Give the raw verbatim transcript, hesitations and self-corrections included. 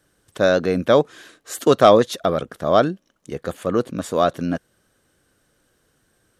ተገኝተው ስጦታዎች አበርክተዋል። የከፈሉት መስዋዕትነት